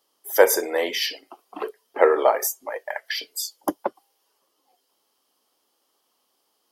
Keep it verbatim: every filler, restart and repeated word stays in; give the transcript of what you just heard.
fascination that paralyzed my actions.